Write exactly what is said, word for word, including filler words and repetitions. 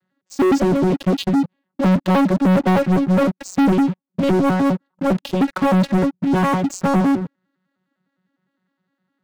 Susan in the kitchen, not talking about her work speed. Meanwhile, what Kate called her bad song.